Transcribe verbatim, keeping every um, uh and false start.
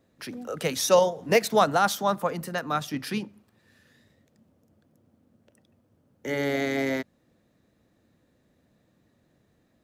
three. Okay, so next one, last one for Internet Mastery three. And